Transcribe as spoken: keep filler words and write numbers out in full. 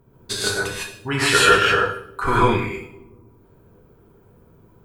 Researcher Kumi.